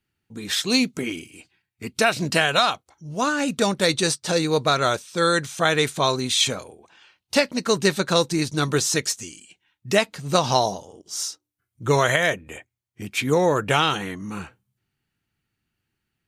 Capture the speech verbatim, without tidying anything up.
Be sleepy. It doesn't add up. Why don't I just tell you about our third Friday Follies show? Technical difficulties number sixty. Deck the halls. Go ahead. It's your dime.